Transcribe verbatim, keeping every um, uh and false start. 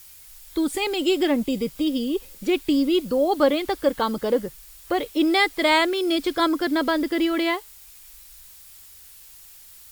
तुसें मिगी गरंटी दित्ती ही जे टीवी दो ब'रें तक्कर कम्म करग पर इ'न्नै त्रै म्हीनें च कम्म करना बंद करी ओड़ेआ ऐ!